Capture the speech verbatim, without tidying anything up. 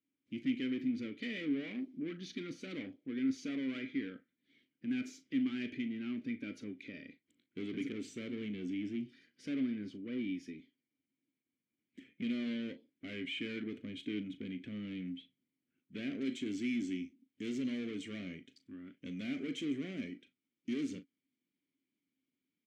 You think everything's okay, well, we're just going to settle. We're going to settle right here. And that's, in my opinion, I don't think that's okay. Is it because it's, settling is easy? Settling is way easy. You know, I've shared with my students many times, that which is easy isn't always right. Right. And that which is right isn't.